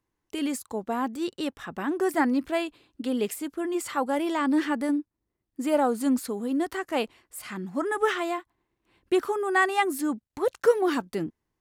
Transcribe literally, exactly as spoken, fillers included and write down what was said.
टेलिस्क'पआ दि एफाबां गोजाननिफ्राय गेलेक्सिफोरनि सावगारि लानो हादों, जेराव जों सौहैनो थाखाय सानह'रनोबो हाया, बेखौ नुनानै आं जोबोद गोमोहाबदों!